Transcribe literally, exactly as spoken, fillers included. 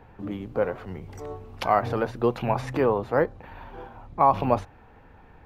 be better for me. Alright, so let's go to my skills, right? Uh, for my